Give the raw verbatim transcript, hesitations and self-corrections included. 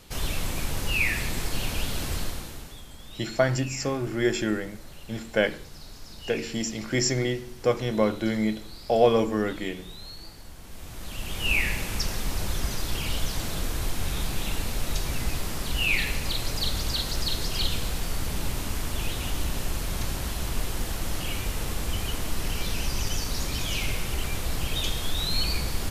He finds it so reassuring, in fact, that he's increasingly talking about doing it all over again.